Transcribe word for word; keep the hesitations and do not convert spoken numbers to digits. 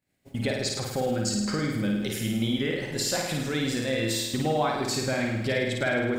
you get this performance improvement if you need it. The second reason is you're more likely to then engage better with